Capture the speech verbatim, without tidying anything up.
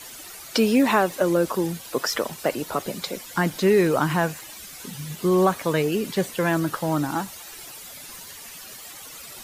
Do you have a local bookstore that you pop into? I do. I have, luckily, just around the corner,